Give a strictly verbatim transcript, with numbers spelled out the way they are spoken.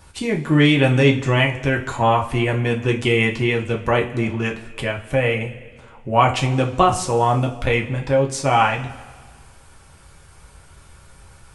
He agreed, and they drank their coffee amid the gaiety of the brightly lit cafe, watching the bustle on the pavement outside.